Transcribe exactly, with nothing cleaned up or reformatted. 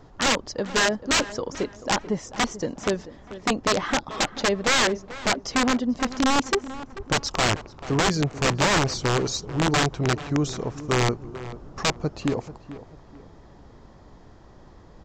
out of the light source. It's at this distance of, I think the hutch over there is about two hundred fifty meters? That's correct. The reason for doing so is we want to make use of the property of